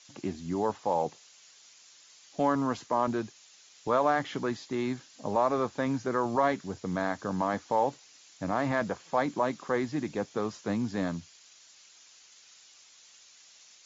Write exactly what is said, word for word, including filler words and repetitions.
is your fault. Horn responded, "Well, actually, Steve, a lot of the things that are right with the Mac are my fault, and I had to fight like crazy to get those things in."